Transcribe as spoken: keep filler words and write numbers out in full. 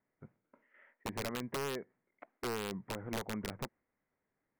Sinceramente, eh, pues lo contrasto